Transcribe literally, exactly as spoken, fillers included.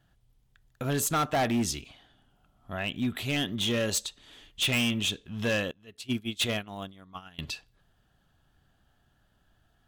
But it's not that easy, right? You can't just change the, the T V channel in your mind.